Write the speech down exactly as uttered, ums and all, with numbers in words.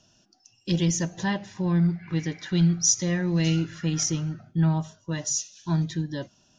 It is a platform with a twin stairway facing northwest onto the